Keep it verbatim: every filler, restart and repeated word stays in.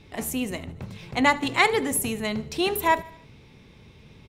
a season. And at the end of the season, teams have